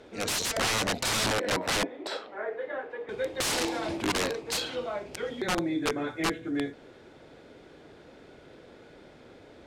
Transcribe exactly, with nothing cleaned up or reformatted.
You know, subscribe and comment and vote. Do that. You tell me that my instrument